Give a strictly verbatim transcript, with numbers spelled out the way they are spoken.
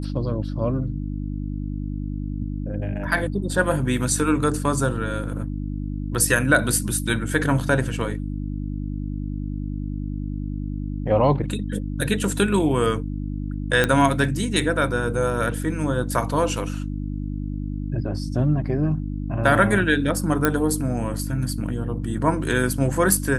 فازر اوف هارم. حاجة كده شبه بيمثلوا الجاد فازر، بس يعني لا، بس بس الفكرة مختلفة شوية. يا راجل. أكيد أكيد شفت له. آه، ده مع- ده جديد يا جدع، ده ده ألفين وتسعتاشر. إذا استنى كده. بتاع الراجل آه الأسمر ده اللي هو اسمه، استنى اسمه إيه يا ربي، بامب، آه، اسمه فورست.